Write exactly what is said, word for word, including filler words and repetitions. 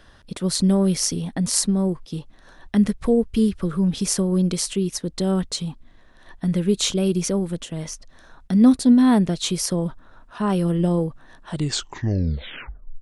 It was noisy and smoky, and the poor people whom he saw in the streets were dirty, and the rich ladies overdressed, and not a man that she saw, high or low, had his clothes